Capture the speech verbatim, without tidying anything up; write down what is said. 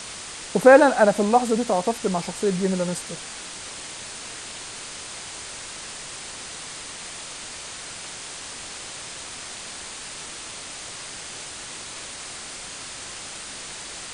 وفعلا انا في اللحظه دي تعاطفت مع شخصيه جيمي لانستر.